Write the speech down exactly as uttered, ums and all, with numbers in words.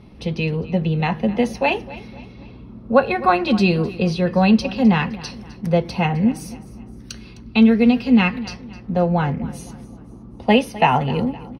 to do the V method this way. What you're going to do is you're going to connect the tens and you're going to connect the ones. Place value